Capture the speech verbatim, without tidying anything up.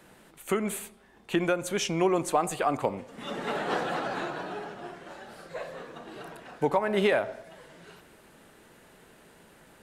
fünf Kindern zwischen null und zwanzig ankommen. Wo kommen die her?